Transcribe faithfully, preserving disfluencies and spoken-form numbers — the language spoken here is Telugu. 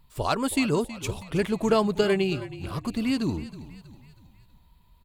ఫార్మసీలో చాక్లెట్లు కూడా అమ్ముతారని నాకు తెలియదు.